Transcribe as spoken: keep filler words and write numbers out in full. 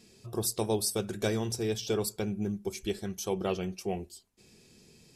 Prostował swe drgające jeszcze rozpędnym pośpiechem przeobrażeń członki.